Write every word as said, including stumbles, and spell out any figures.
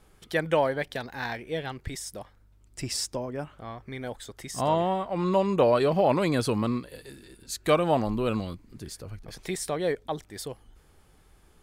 Vilken dag i veckan är eran pissdag? Tisdagar. Ja, min är också tisdag. Ja, om någon dag. Jag har nog ingen så, men ska det vara någon, då är det nog en tisdag faktiskt. Alltså, tisdag är ju alltid så.